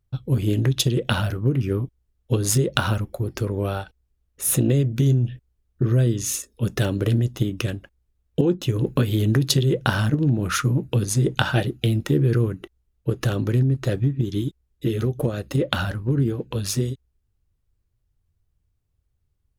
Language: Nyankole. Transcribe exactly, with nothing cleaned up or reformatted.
ohindukire ahari buryo oze aha ruguuto rwa Snebin Rise otambure emitiigana, otyo ohindukire ahari bumosho oze ahari Entebbe Road otambure emitabo ibiri, reero okwate ahari buryo oze